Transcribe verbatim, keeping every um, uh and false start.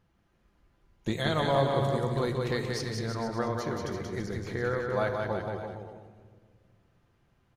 The analog of the oblate case in general relativity is a Kerr black hole.